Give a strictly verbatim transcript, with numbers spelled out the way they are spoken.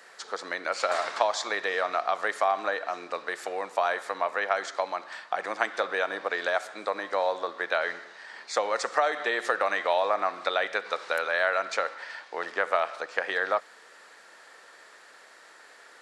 Because, I mean, it's a costly day on every family, and there'll be four and five from every house coming. I don't think there'll be anybody left in Donegal. They'll be down. So it's a proud day for Donegal, and I'm delighted that they're there. And sure, we'll give a, the Cahir look.